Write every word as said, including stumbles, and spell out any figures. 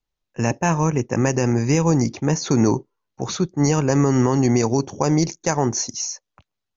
La parole est à Madame Véronique Massonneau, pour soutenir l'amendement numéro trois mille quarante-six.